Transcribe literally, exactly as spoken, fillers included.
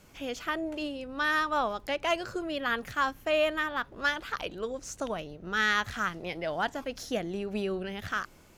เทชั่นดีมากแบบว่าใกล้ๆก็คือมีร้านคาเฟ่น่ารักมากถ่ายรูปสวยมากค่ะเนี่ยเดี๋ยวว่าจะไปเขียนรีวิวนะคะ